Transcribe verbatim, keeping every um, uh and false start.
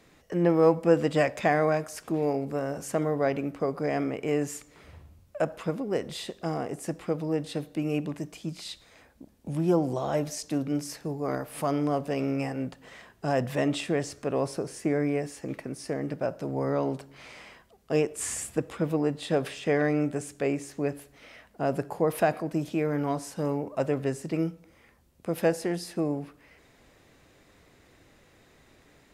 Naropa, the Jack Kerouac School, the summer writing program is a privilege. Uh, it's a privilege of being able to teach real live students who are fun-loving and uh, adventurous, but also serious and concerned about the world. It's the privilege of sharing the space with uh, the core faculty here and also other visiting professors who